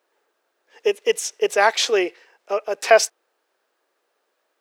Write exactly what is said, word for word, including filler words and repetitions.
It, it's, it's actually a, a test